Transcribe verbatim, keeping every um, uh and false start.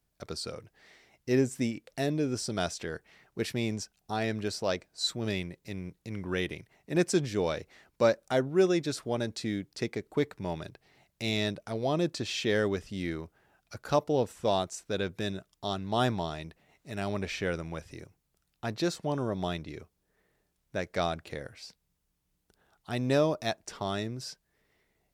episode. It is the end of the semester, which means I am just like swimming in, in grading. And it's a joy, but I really just wanted to take a quick moment and I wanted to share with you a couple of thoughts that have been on my mind, and I want to share them with you. I just want to remind you that God cares. I know at times